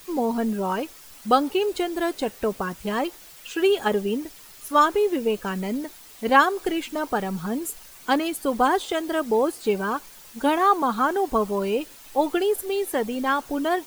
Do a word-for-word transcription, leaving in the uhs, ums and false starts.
મોહન રોય, બંકિમચંદ્ર ચટ્ટોપાધ્યાય, શ્રી અરવિંદ, સ્વામી વિવેકાનંદ, રામકૃષ્ણ પરમહંસ અને સુભાષચંદ્ર બોઝ જેવા ઘણા મહાનુભાવોએ ઓગણીસમી સદીના પુનર્